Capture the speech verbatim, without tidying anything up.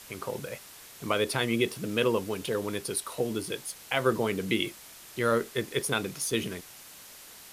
in cold day. And by the time you get to the middle of winter, when it's as cold as it's ever going to be, you're it, it's not a decision.